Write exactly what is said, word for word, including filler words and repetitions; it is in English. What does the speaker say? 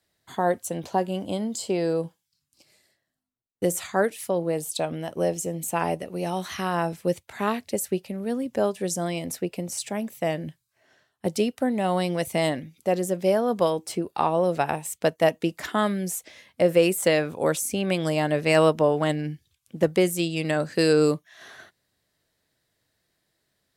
hearts and plugging into this heartful wisdom that lives inside that we all have. With practice, we can really build resilience. We can strengthen a deeper knowing within that is available to all of us, but that becomes evasive or seemingly unavailable when the busy you-know-who